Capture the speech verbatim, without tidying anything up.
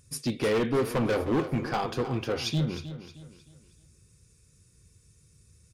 Ist die gelbe von der roten Karte unterschieden?